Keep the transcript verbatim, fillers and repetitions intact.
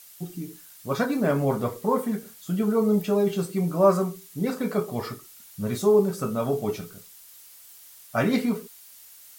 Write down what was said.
лошадиная морда в профиль с удивленным человеческим глазом, несколько кошек, нарисованных с одного почерка. Арефьев